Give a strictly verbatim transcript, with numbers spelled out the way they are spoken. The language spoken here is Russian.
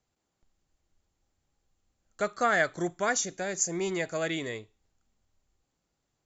какая крупа считается менее калорийной